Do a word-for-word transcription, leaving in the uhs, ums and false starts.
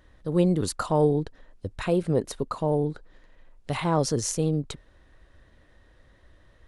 The wind was cold, the pavements were cold, the houses seemed to